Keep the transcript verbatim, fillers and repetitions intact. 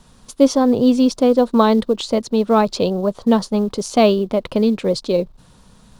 It's this uneasy state of mind which sets me writing with nothing to say that can interest you.